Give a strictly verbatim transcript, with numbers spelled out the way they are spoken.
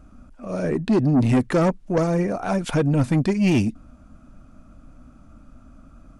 I didn't hiccup. Why, I've had nothing to eat.